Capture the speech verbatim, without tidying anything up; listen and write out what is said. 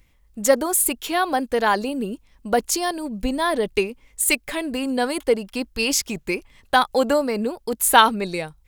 ਜਦੋਂ ਸਿੱਖਿਆ ਮੰਤਰਾਲੇ ਨੇ ਬੱਚਿਆਂ ਨੂੰ ਬਿਨਾਂ ਰੱਟੇ ਸਿੱਖਣ ਦੇ ਨਵੇਂ ਤਰੀਕੇ ਪੇਸ਼ ਕੀਤੇ ਤਾਂ ਉਦੋਂ ਮੈਨੂੰ ਉਤਸ਼ਾਹ ਮਿਲਿਆ।